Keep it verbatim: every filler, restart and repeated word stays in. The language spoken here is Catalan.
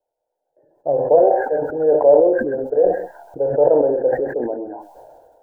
El fons és un depòsit i després de sorra amb vegetació submarina.